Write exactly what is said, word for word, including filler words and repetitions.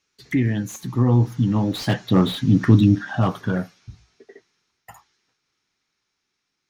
experienced growth in all sectors, including healthcare.